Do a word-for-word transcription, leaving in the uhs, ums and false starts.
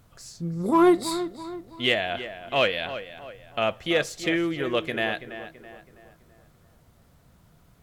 What? Yeah. yeah. Oh yeah. Oh yeah. Uh, P S two, uh, P S two you're looking you're at. Looking at